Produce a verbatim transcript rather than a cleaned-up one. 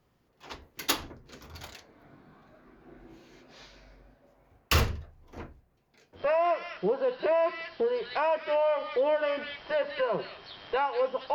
That was a test for the outdoor warning system. That was